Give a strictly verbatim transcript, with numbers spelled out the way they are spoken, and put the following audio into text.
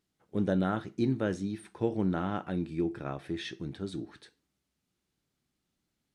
und danach invasiv koronarangiografisch untersucht.